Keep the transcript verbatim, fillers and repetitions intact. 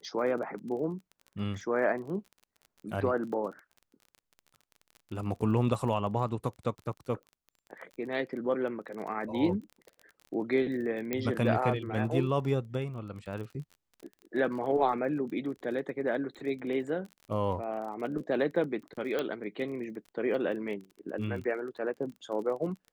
شويه بحبهم امم شويه انهي بتوع انهي البار. لما كلهم دخلوا على بعض وتك تك تك تك خناقه البار لما كانوا اه قاعدين وجه ما الميجر كان ده كان قعد المنديل معاهم الابيض باين ولا مش عارف ايه. لما هو عمل له بايده التلاتة كده قال له تري جليزة، اه فعمل له تلاتة بالطريقة الأمريكاني مش بالطريقة الألماني. الألمان امم بيعملوا تلاتة بصوابعهم